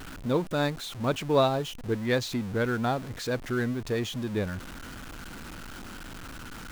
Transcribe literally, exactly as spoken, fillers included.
No thanks, much obliged, but guessed he'd better not accept her invitation to dinner.